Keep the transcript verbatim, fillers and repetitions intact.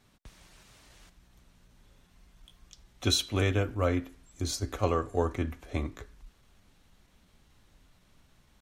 Displayed at right is the color orchid pink.